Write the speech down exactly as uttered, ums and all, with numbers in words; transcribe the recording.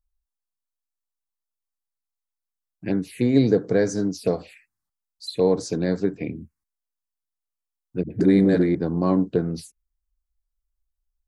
and feel the presence of Source in everything. The greenery, the mountains,